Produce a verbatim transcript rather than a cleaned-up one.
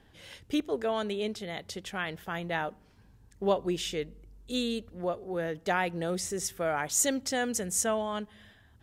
People go on the internet to try and find out what we should eat, what were diagnoses for our symptoms, and so on.